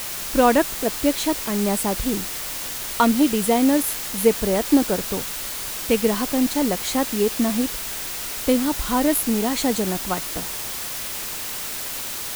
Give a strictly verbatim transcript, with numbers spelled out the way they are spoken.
Product प्रत्यक्षात आणण्यासाठी आम्ही डिझायनर्स जे प्रयत्न करतो ते ग्राहकांच्या लक्षात येत नाहीत तेव्हा फारच निराशाजनक वाटतं.